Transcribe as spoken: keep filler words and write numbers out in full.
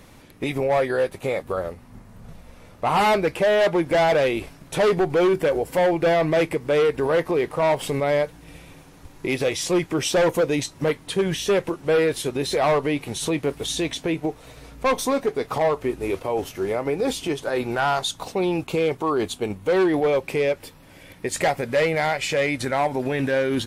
even while you're at the campground. Behind the cab, we've got a table booth that will fold down, make a bed. Directly across from that is a sleeper sofa. These make two separate beds, so this R V can sleep up to six people. Folks, look at the carpet and the upholstery. I mean, this is just a nice, clean camper. It's been very well kept. It's got the day-night shades in all the windows.